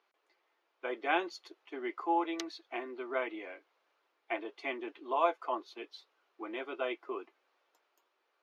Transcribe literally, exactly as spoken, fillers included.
They danced to recordings and the radio, and attended live concerts whenever they could.